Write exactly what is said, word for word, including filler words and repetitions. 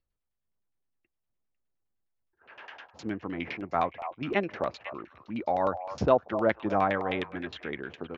Some information about the Entrust Group. We are self-directed I R A administrators for the